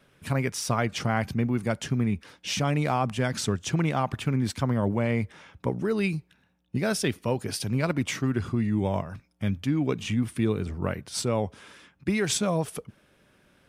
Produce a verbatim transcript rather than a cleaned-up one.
kind of get sidetracked. Maybe we've got too many shiny objects or too many opportunities coming our way. But really, you got to stay focused and you got to be true to who you are and do what you feel is right. So be yourself,